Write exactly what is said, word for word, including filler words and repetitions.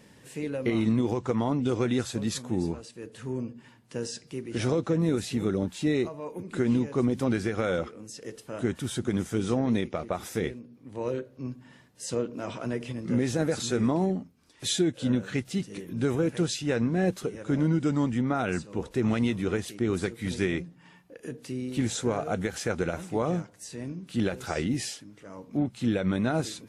Et il nous recommande de relire ce discours. Je reconnais aussi volontiers que nous commettons des erreurs, que tout ce que nous faisons n'est pas parfait. Mais inversement, ceux qui nous critiquent devraient aussi admettre que nous nous donnons du mal pour témoigner du respect aux accusés, qu'ils soient adversaires de la foi, qu'ils la trahissent ou qu'ils la menacent